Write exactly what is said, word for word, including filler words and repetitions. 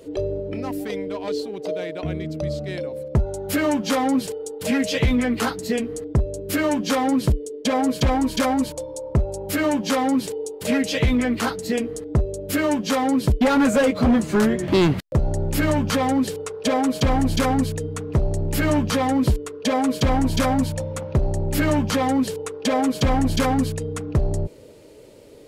Nothing that I saw today that I need to be scared of. Phil Jones, future England captain. Phil Jones, Jones, Jones, Jones. Phil Jones, future England captain. Phil Jones, Januzaj coming through. Mm. Phil Jones, Jones, Jones, Jones. Phil Jones, Jones, Jones, Jones. Phil Jones, Jones, Jones, Jones.